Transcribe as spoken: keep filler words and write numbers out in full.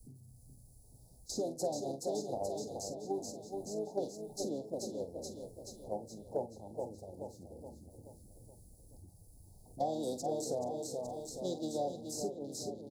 现在呢，这一条也是不不会介分的，同时共同共在一起的。那也就是说，一定要吃不吃。